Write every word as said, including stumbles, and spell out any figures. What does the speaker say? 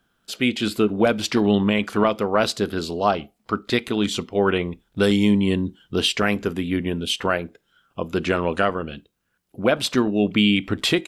speeches that Webster will make throughout the rest of his life, particularly supporting the Union, the strength of the Union, the strength of the general government. Webster will be particularly